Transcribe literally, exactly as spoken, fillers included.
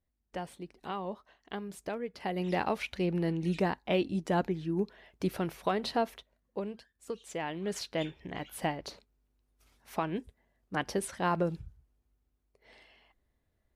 Das liegt auch am Storytelling der aufstrebenden Liga A E W, die von Freundschaft und sozialen Missständen erzählt. Von Mathis Rabe.